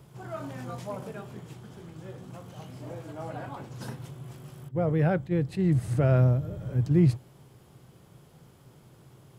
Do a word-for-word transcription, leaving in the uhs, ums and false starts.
Well, we hope to achieve uh, at least